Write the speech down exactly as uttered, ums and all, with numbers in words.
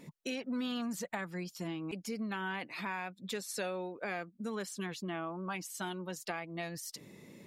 It means everything. It did not have, just so uh, the listeners know, my son was diagnosed